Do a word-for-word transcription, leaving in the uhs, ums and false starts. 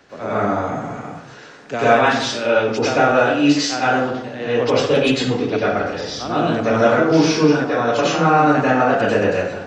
que abans costava X, ara costa X multiplicat per tres. En tema de recursos, en tema de personal, en tema de etcètera.